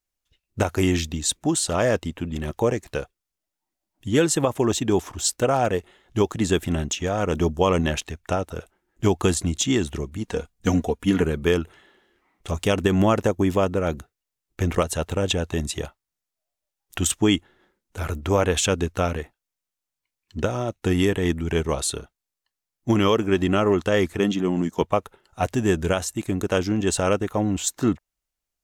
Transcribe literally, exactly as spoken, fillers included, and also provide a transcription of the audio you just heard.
dacă ești dispus să ai atitudinea corectă. El se va folosi de o frustrare, de o criză financiară, de o boală neașteptată, de o căsnicie zdrobită, de un copil rebel sau chiar de moartea cuiva drag, pentru a-ți atrage atenția. Tu spui, dar doare așa de tare. Da, tăierea e dureroasă. Uneori grădinarul taie crengile unui copac atât de drastic încât ajunge să arate ca un stâlp.